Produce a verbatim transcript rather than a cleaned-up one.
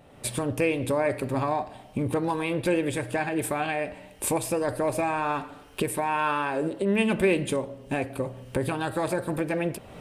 scontento, ecco, però in quel momento devi cercare di fare forse la cosa che fa il meno peggio, ecco, perché è una cosa completamente